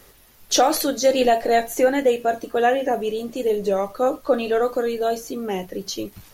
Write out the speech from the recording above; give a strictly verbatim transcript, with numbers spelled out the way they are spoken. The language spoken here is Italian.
Ciò suggerì la creazione dei particolari labirinti del gioco, con i loro corridoi simmetrici.